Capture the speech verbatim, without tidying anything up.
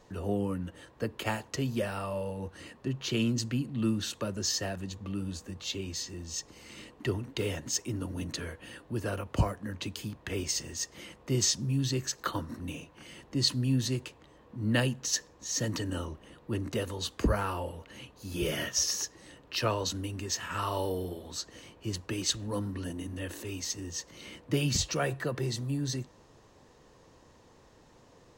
the horn, the cat to yowl, their chains beat loose by the savage blues that chases. Don't dance in the winter without a partner to keep paces. This music's company, this music, night's sentinel when devils prowl. Yes, Charles Mingus howls, his bass rumbling in their faces. They strike up his music